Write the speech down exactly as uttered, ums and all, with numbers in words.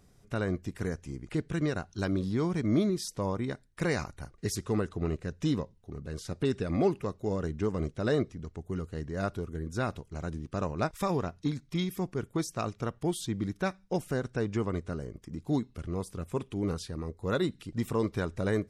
Talenti Creativi, che premierà la migliore mini storia creata. E siccome il comunicativo, come ben sapete, ha molto a cuore i giovani talenti dopo quello che ha ideato e organizzato la Radio di Parola, fa ora il tifo per quest'altra possibilità offerta ai giovani talenti, di cui per nostra fortuna siamo ancora ricchi di fronte al talento